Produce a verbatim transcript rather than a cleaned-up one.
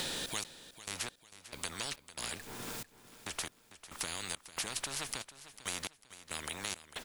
where, where the drugs have been multiplied, the two found that just as effective as media numbing